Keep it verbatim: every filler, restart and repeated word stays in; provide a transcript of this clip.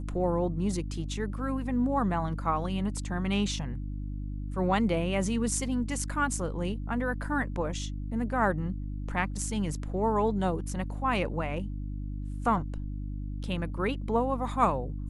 poor old music teacher grew even more melancholy in its termination. For one day, as he was sitting disconsolately under a currant bush in the garden, practicing his poor old notes in a quiet way, thump came a great blow of a hoe